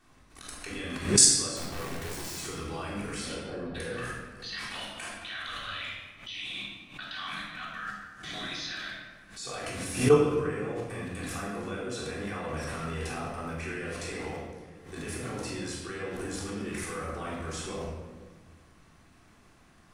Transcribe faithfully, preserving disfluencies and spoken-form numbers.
Again, this is lesson focus. This is for the blind or simple there. Simple, capital A, G, atomic number, forty-seven. So I can feel the braille and, and find the letters of any element on the top on the periodic table. The difficulty is braille is limited for a blind person. Well,